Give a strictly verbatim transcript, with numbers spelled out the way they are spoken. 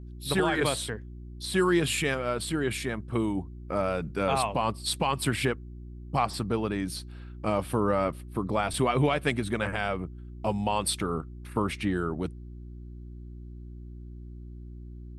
The serious, Blockbuster. Serious, sham, uh, serious shampoo uh, uh, oh. spon- sponsorship possibilities uh, for uh, for Glass, who I, who I think is going to have a monster first year with